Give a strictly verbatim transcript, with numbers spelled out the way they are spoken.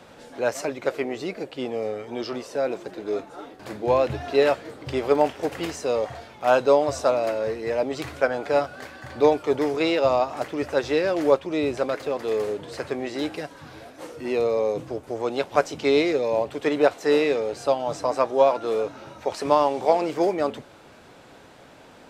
La salle du Café Musique, qui est une, une jolie salle faite de, de bois, de pierre, qui est vraiment propice à la danse à la, et à la musique flamenca. Donc d'ouvrir à, à tous les stagiaires ou à tous les amateurs de, de cette musique et, euh, pour, pour venir pratiquer euh, en toute liberté, euh, sans, sans avoir de, forcément un grand niveau, mais en tout